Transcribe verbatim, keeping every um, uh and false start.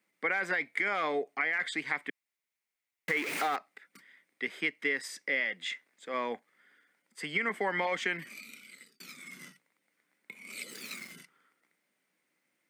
But as I go, I actually have to pay up to hit this edge. So it's a uniform motion.